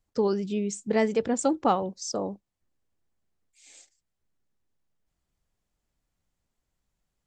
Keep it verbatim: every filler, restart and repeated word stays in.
Tô de Brasília pra São Paulo, só.